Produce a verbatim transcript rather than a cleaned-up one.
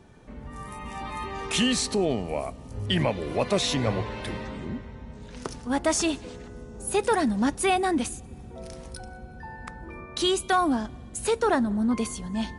キーストーンは今も私が持っているよ。私セトラの末裔なんです。キーストーンはセトラのものですよね。